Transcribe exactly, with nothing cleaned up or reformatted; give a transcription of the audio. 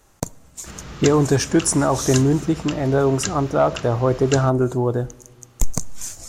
Wir unterstützen auch den mündlichen Änderungsantrag, der heute behandelt wurde.